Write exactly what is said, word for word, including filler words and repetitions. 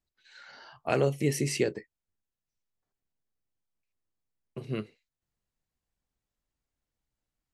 A los diecisiete. Ujú.